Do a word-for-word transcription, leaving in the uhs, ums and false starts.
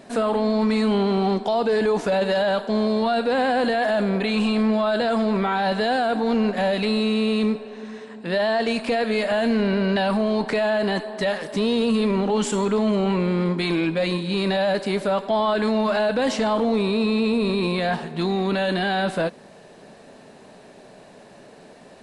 كفروا من قبل فذاقوا وبال أمرهم ولهم عذاب أليم ذلك بأنه كانت تأتيهم رسلهم بالبينات فقالوا أبشر يهدوننا فكفروا